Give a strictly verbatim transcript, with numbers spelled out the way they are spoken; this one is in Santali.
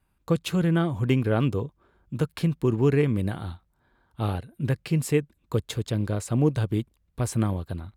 ᱠᱚᱪᱪᱷᱚ ᱨᱮᱱᱟᱜ ᱦᱩᱰᱤᱧ ᱨᱟᱱ ᱫᱚ ᱫᱚᱠᱠᱷᱤᱱᱼᱯᱩᱨᱵᱚ ᱨᱮ ᱢᱮᱱᱟᱜᱼᱟ ᱟᱨ ᱫᱚᱠᱠᱷᱤᱱ ᱥᱮᱫ ᱠᱚᱪᱪᱷᱚ ᱪᱟᱸᱜᱟ ᱥᱟᱹᱢᱩᱫ ᱦᱟᱹᱵᱤᱡ ᱯᱟᱥᱱᱟᱣ ᱟᱠᱟᱱᱟ ᱾